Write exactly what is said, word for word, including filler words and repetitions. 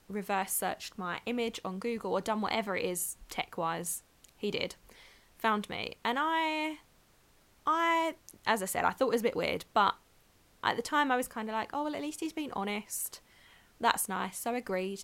reverse searched my image on Google or done whatever it is tech-wise he did, found me. And I, I, as I said, I thought it was a bit weird, but at the time I was kind of like, oh, well, at least he's been honest. That's nice. So I agreed.